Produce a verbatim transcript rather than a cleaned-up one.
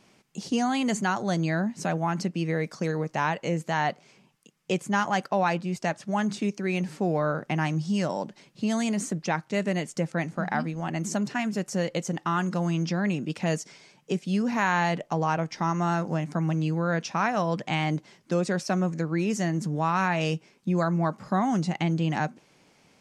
healing is not linear. So I want to be very clear with that, is that it's not like, oh, I do steps one, two, three, and four, and I'm healed. Healing is subjective and it's different for mm-hmm. everyone. And sometimes it's a it's an ongoing journey, because if you had a lot of trauma when, from when you were a child, and those are some of the reasons why you are more prone to ending up